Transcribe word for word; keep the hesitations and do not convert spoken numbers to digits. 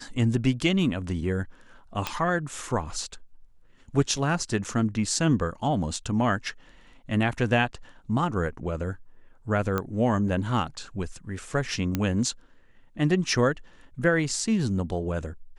in the beginning of the year, a hard frost, which lasted from December almost to March, and after that moderate weather, rather warm than hot, with refreshing winds, and in short, very seasonable weather,